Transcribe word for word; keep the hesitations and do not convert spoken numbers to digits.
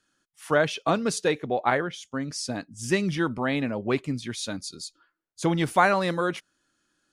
fresh, unmistakable Irish Spring scent zings your brain and awakens your senses. So when you finally emerge